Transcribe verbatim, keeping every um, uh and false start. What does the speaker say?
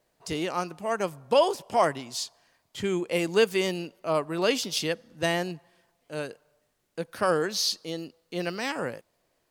on the part of both parties to a live-in uh, relationship than uh, occurs in, in a marriage.